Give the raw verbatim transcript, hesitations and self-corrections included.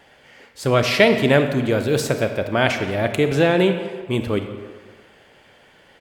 Szóval senki nem tudja az összetettet máshogy elképzelni, mint hogy